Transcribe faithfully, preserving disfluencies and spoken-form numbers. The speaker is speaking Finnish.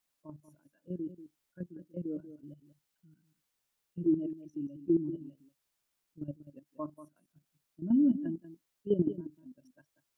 patsaita eri, kaikille erilaisille eri merkkisille juomille laitettuja patsaita. Ja mä luen tämän pienen pätkän tästä